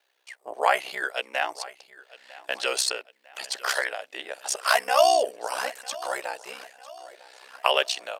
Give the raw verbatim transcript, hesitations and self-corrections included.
right here, announce it. And Joe said, that's a great idea. I said, I know, right? That's a great idea. I'll let you know.